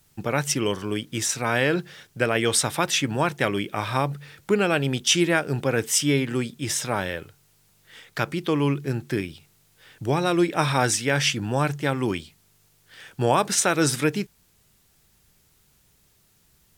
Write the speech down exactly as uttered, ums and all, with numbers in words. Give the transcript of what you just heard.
împăraților lui Israel, de la Iosafat și moartea lui Ahab până la nimicirea împărăției lui Israel. Capitolul unu. Boala lui Ahazia și moartea lui. Moab s-a răzvrătit